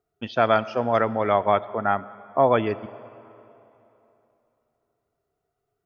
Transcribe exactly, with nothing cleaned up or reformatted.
میشوم شما را ملاقات کنم آقای دی.